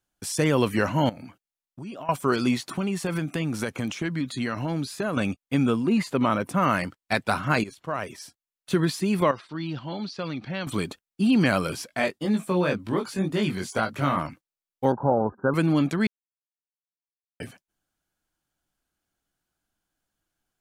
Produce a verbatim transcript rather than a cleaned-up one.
Sale of your home. We offer at least twenty-seven things that contribute to your home selling in the least amount of time at the highest price. To receive our free home selling pamphlet, email us at info at brooks and davis dot com or call seven one three